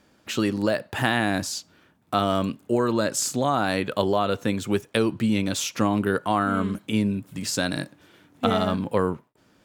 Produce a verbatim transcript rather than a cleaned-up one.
actually let pass um, or let slide a lot of things without being a stronger arm mm. in the Senate yeah. um, or